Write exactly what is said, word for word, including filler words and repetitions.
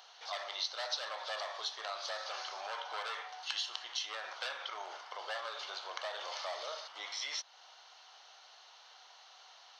Administrația locală a fost finanțată într-un mod corect și suficient pentru programele de dezvoltare locală. Există